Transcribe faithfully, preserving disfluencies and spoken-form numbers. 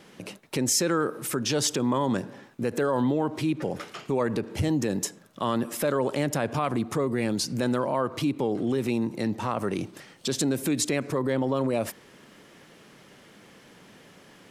Consider for just a moment that there are more people who are dependent on federal anti-poverty programs than there are people living in poverty. Just in the food stamp program alone, we have